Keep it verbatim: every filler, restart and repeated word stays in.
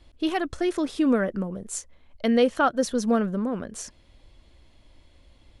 He had a playful humor at moments, and they thought this was one of the moments.